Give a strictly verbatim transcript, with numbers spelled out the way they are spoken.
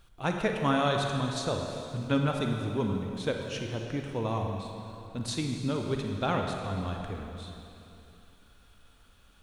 I kept my eyes to myself, and know nothing of the woman except that she had beautiful arms, and seemed no whit embarrassed by my appearance.